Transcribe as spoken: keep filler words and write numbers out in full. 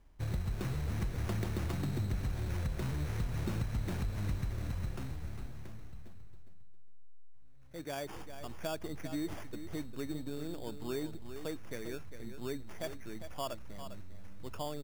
Hey guys, I'm proud to introduce the Pig Brigadoon or Brig Plate Carrier and Brig Test Rig product family. We're calling